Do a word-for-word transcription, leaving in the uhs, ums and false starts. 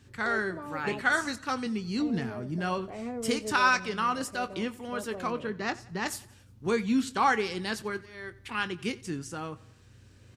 curve, right. The curve is coming to you now. You know, TikTok and all this stuff, influencer culture. That's that's where you started, and that's where they're trying to get to. So